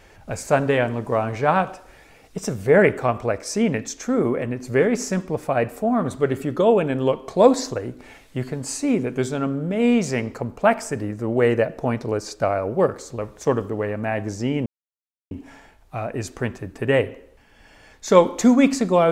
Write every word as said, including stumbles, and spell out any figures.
A Sunday on Le Grand Jatte, it's a very complex scene, it's true, and it's very simplified forms, but if you go in and look closely, you can see that there's an amazing complexity the way that pointillist style works, sort of the way a magazine uh, is printed today. So two weeks ago, I